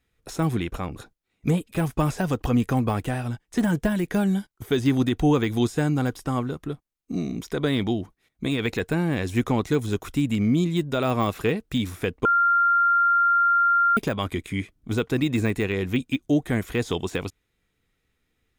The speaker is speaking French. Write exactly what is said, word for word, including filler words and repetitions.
sans vous les prendre. Mais quand vous pensez à votre premier compte bancaire, tu sais, dans le temps à l'école, là, vous faisiez vos dépôts avec vos scènes dans la petite enveloppe. Là. Hum, c'était bien beau. Mais avec le temps, ce vieux compte-là vous a coûté des milliers de dollars en frais, puis vous faites pas. Avec la banque Q, vous obtenez des intérêts élevés et aucun frais sur vos services.